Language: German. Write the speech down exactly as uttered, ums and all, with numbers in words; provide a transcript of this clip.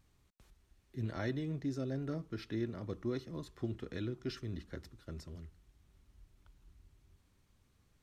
In einigen dieser Länder bestehen aber durchaus punktuelle Geschwindigkeitsbegrenzungen.